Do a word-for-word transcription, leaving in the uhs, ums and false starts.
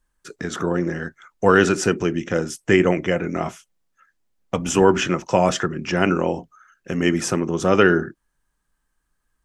is growing there, or is it simply because they don't get enough absorption of colostrum in general, and maybe some of those other